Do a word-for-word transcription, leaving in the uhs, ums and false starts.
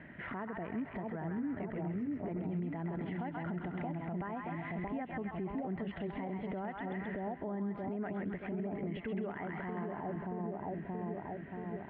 Frage bei Instagram übrigens, wenn ihr mir da noch nicht folgt, kommt doch gerne vorbei, pia punkt süß unterstrich heilig dort und nehme euch ein bisschen mit in den Studioalltag.